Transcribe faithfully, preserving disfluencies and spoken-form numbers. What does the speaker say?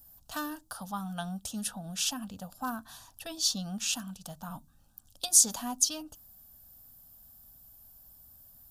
他渴望能听从上帝的话，遵行上帝的道，因此他坚